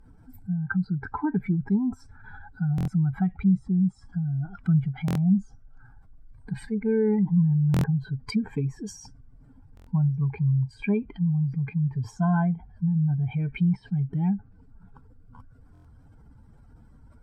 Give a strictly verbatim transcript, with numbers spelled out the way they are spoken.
Uh, comes with quite a few things. Uh, some effect pieces, uh, a bunch of hands, the figure, and then it comes with two faces. One's looking straight and one's looking to the side, and then another hairpiece right there.